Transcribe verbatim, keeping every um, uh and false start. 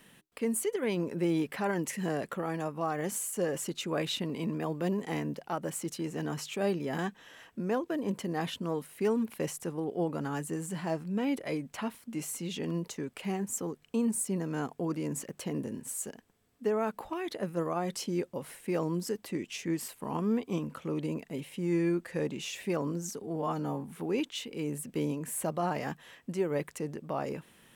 Considering the current uh, coronavirus uh, situation in Melbourne and other cities in Australia, Melbourne International Film Festival organisers have made a tough decision to cancel in-cinema audience attendance. There are quite a variety of films to choose from, including a few Kurdish films, one of which is being Sabaya, directed by